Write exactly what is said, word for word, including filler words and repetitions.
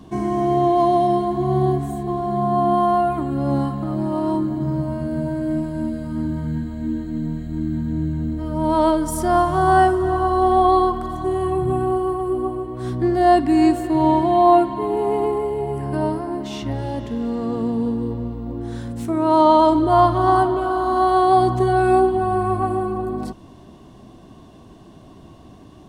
Before me a shadow from another world.